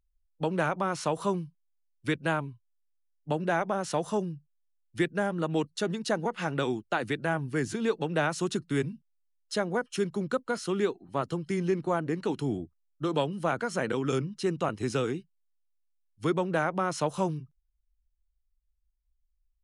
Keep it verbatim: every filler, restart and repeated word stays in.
Bóng đá ba sáu không Việt Nam. Bóng đá ba sáu không Việt Nam là một trong những trang web hàng đầu tại Việt Nam về dữ liệu bóng đá số trực tuyến. Trang web chuyên cung cấp các số liệu và thông tin liên quan đến cầu thủ, đội bóng và các giải đấu lớn trên toàn thế giới. Với bóng đá ba sáu không,